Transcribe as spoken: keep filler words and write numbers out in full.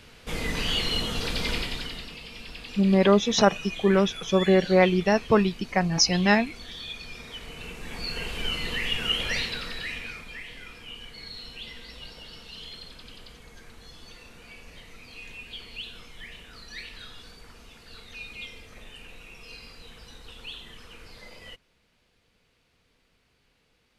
Numerosos artículos sobre realidad política nacional,